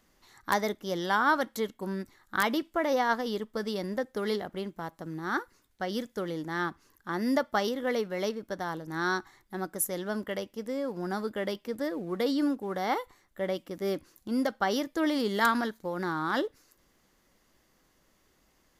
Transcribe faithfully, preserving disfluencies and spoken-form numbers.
அதற்கு எல்லாவற்றிற்கும் அடிப்படையாக இருப்பது எந்த தொழில் அப்படின்னு பார்த்தோம்னா பயிர் தொழில் தான். அந்த பயிர்களை விளைவிப்பதால தான் நமக்கு செல்வம் கிடைக்குது, உணவு கிடைக்குது, உடையும் கூட கிடைக்குது. இந்த பயிர் தொழில் இல்லாமல் போனால்